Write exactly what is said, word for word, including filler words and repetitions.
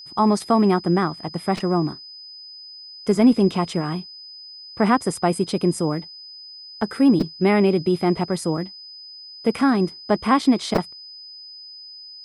almost foaming out the mouth at the fresh aroma. Does anything catch your eye? Perhaps a spicy chicken sword? A creamy, marinated beef and pepper sword? The kind, but passionate chef